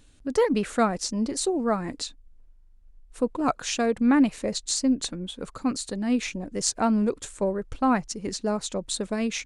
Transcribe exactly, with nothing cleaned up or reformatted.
But don't be frightened, it's all right. For Gluck showed manifest symptoms of consternation at this unlooked-for reply to his last observation.